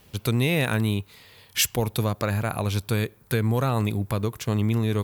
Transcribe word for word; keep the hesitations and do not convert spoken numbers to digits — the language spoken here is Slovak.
Že to nie je ani športová prehra, ale že to je, to je morálny úpadok, čo oni minulý rok